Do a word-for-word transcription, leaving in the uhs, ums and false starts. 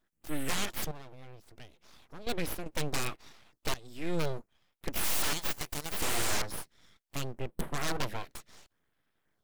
That's what I want it to be. I want it to be something that, that you could self-identify as and be proud of it.